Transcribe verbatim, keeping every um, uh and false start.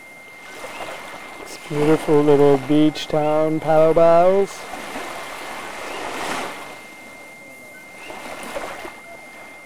This beautiful little beach town, Paddle Bells.